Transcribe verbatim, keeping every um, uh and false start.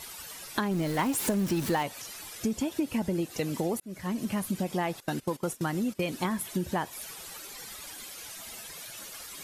Eine Leistung, die bleibt. Die Techniker belegt im großen Krankenkassenvergleich von Focus Money den ersten Platz.